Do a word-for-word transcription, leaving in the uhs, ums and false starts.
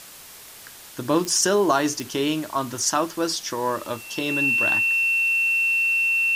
The boat still lies decaying on the southwest shore of Cayman Brac.